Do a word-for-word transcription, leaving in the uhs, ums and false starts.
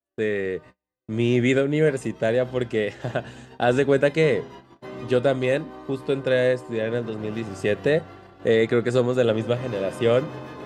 de mi vida universitaria porque haz de cuenta que yo también justo entré a estudiar en el dos mil diecisiete, eh, creo que somos de la misma generación